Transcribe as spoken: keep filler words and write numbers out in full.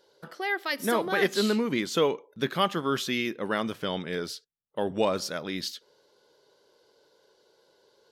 Clarified so no, much. No, but it's in the movie. So the controversy around the film is, or was at least,